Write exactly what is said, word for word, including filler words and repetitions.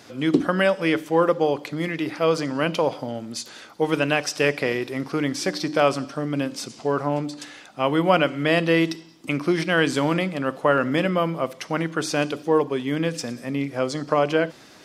New permanently affordable community housing rental homes over the next decade, including sixty thousand permanent support homes. Uh, we want to mandate inclusionary zoning and require a minimum of twenty percent affordable units in any housing project.